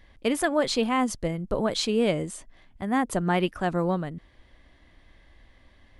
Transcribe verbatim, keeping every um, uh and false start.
It isn't what she has been, but what she is, and that's a mighty clever woman.